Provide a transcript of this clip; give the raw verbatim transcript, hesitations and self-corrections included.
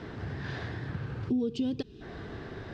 我觉得